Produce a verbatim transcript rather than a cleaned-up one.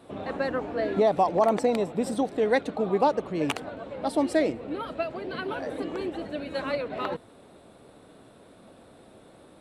a better place. Yeah, but what I'm saying is this is all theoretical without the creator. That's what I'm saying. No, but we're not, I'm not disagreeing that there is a higher power.